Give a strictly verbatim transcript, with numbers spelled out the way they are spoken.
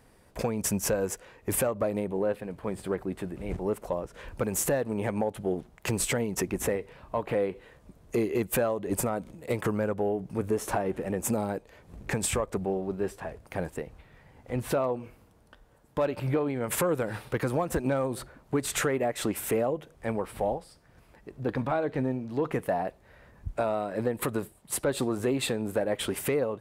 points and says if failed by enable if, and it points directly to the enable if clause. But instead, when you have multiple constraints, it could say, okay, it, it failed, it's not incrementable with this type, and it's not constructible with this type, kind of thing. And so, but it can go even further, because once it knows which trait actually failed and were false, the compiler can then look at that, uh, and then for the specializations that actually failed,